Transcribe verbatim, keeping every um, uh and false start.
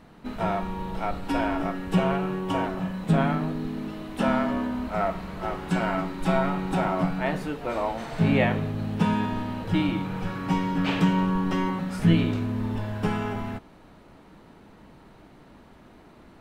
up, up, down, up, down, down, down, down, up, up, down, down, down. Hãy sức là nó E M T C